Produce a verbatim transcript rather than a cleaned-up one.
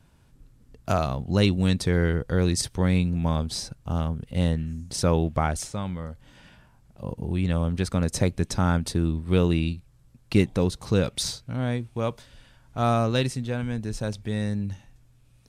uh, late winter, early spring months. Um, and so by summer, you know, I'm just going to take the time to really get those clips. All right. Well, uh, ladies and gentlemen, this has been